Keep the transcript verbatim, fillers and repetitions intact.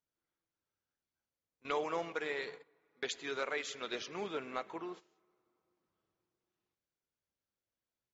No un hombre vestido de rey, sino desnudo en una cruz.